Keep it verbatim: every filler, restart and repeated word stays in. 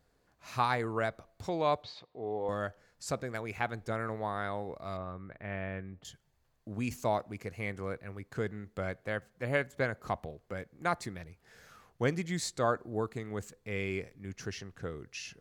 high rep pull-ups or something that we haven't done in a while, um, and we thought we could handle it and we couldn't, but there there has been a couple, but not too many. When did you start working with a nutrition coach?